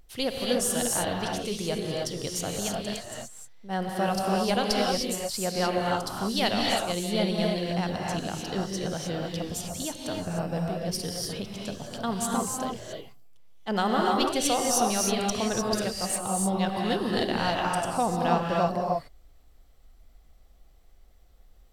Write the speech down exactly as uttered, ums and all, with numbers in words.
Fler poliser är en viktig del i trygghetsarbetet. Men för att få hela trygghetskedjan att fungera ska regeringen nu även till att utreda hur kapaciteten behöver byggas ut på häkten och anstalter. En annan viktig sak som jag vet kommer uppskattas av många kommuner är att kamerabevaka